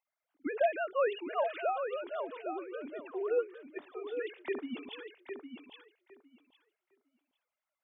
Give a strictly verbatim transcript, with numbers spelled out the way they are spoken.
Mit einer solchen Aufgabe und Aufgabe und Methode ist uns nicht gedient.